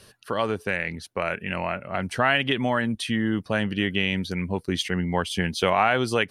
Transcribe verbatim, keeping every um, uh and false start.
for other things. But, you know, I, I'm trying to get more into playing video games and hopefully streaming more soon. So I was like